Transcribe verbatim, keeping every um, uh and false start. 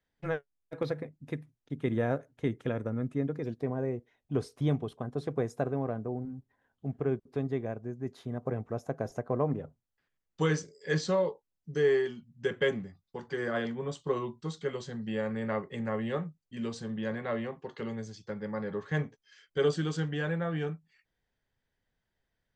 una cosa que, que, que quería, que, que la verdad no entiendo, que es el tema de los tiempos. ¿Cuánto se puede estar demorando un, un producto en llegar desde China, por ejemplo, hasta acá, hasta Colombia? Pues eso de- depende, porque hay algunos productos que los envían en, av- en avión y los envían en avión porque los necesitan de manera urgente. Pero si los envían en avión,